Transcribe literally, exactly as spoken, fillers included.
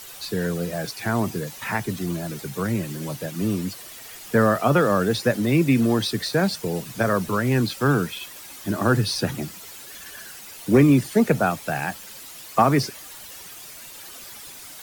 necessarily as talented at packaging that as a brand and what that means. There are other artists that may be more successful that are brands first and artists second. When you think about that, obviously,